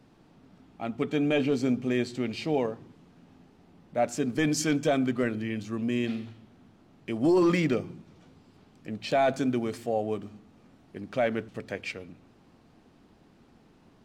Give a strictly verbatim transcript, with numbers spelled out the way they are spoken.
and putting measures in place to ensure that Saint Vincent and the Grenadines remain a world leader in charting the way forward in climate protection.